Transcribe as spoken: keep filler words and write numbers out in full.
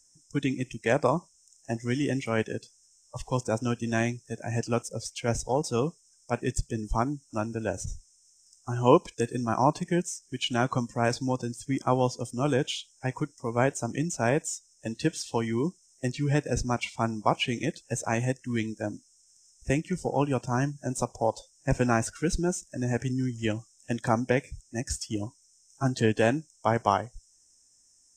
putting it together and really enjoyed it. Of course, there's no denying that I had lots of stress also, but it's been fun nonetheless. I hope that in my articles, which now comprise more than three hours of knowledge, I could provide some insights and tips for you, and you had as much fun watching it as I had doing them. Thank you for all your time and support. Have a nice Christmas and a Happy New Year, and come back next year. Until then, bye bye.